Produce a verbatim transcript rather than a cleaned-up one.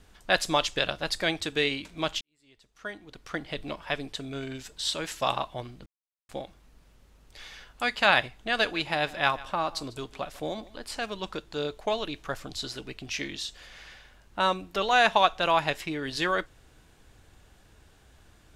That's much better. That's going to be much easier to print with the print head not having to move so far on the form. Okay, now that we have our parts on the build platform, let's have a look at the quality preferences that we can choose. Um, the layer height that I have here is zero.